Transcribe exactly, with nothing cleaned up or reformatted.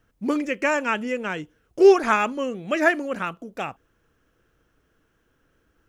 มึงจะแก้งานนี้ยังไงกูถามมึงไม่ใช่มึงมาถามกูกลับ